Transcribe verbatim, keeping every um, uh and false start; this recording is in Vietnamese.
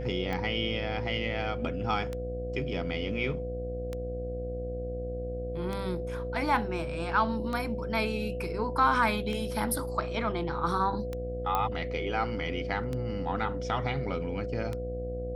thì hay hay bệnh thôi. Trước giờ mẹ vẫn yếu. Ừm, ấy là mẹ ông mấy bữa nay kiểu có hay đi khám sức khỏe rồi này nọ không? Đó, mẹ kỹ lắm, mẹ đi khám mỗi năm sáu tháng một lần luôn á chứ.